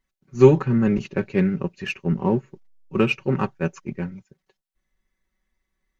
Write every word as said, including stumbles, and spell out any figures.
So kann man nicht erkennen, ob sie stromauf- oder stromabwärts gegangen sind.